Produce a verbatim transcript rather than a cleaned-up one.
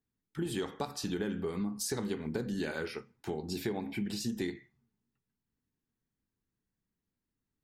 Plusieurs parties de l'album serviront d'habillage pour différentes publicités.